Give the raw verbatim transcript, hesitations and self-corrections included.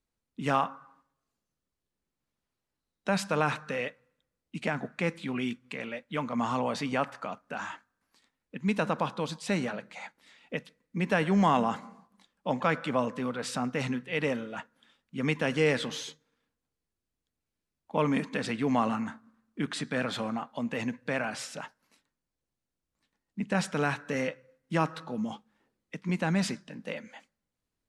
Ja tästä lähtee ikään kuin ketju liikkeelle, jonka mä haluaisin jatkaa tähän. Että mitä tapahtuu sitten sen jälkeen? Että mitä Jumala on kaikkivaltiudessaan tehnyt edellä ja mitä Jeesus, kolmiyhteisen Jumalan yksi persoona, on tehnyt perässä. Niin tästä lähtee jatkumo, että mitä me sitten teemme.